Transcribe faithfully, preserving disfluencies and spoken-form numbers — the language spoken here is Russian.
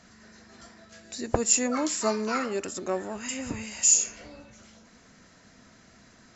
ты почему со мной не разговариваешь